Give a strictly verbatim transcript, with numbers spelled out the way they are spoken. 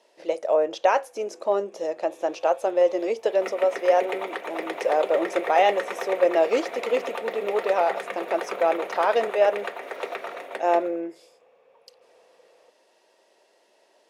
vielleicht auch in den Staatsdienst kommt, kannst dann Staatsanwältin, Richterin, sowas werden. Und äh, bei uns in Bayern ist es so, wenn du eine richtig, richtig gute Note hast, dann kannst du sogar Notarin werden. Ähm,